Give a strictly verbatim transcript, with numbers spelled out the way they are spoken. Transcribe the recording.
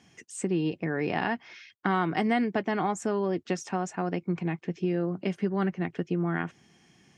City area. Um, and then, but then also like just tell us how they can connect with you if people want to connect with you more after.